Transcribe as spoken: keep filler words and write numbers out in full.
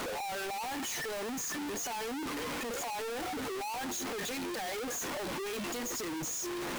are large guns designed to fire large projectiles a great distance.